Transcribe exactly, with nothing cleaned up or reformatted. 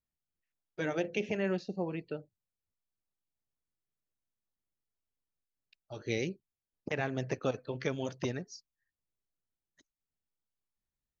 Pero a ver, ¿qué género es tu favorito? Ok. Generalmente, ¿con, con qué humor tienes?